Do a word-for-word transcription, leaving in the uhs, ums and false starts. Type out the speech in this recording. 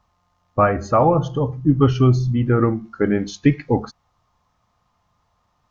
Bei Sauerstoffüberschuss wiederum können Stickoxide